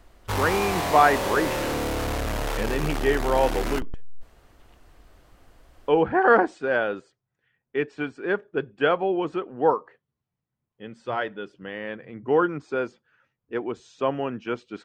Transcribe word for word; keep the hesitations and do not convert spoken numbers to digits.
Strange vibration. And then he gave her all the loot. O'Hara says, it's as if the devil was at work inside this man. And Gordon says, it was someone just as